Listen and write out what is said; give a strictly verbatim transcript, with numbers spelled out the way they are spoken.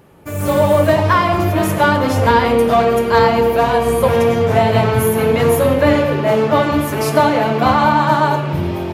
So beeinflusst war ich Neid und Eifersucht, werden sie mir zu Willen und sind steuerbar.